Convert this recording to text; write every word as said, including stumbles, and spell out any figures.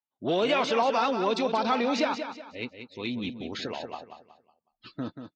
我要是老板，我就把他留下。哎，所以你不是老板。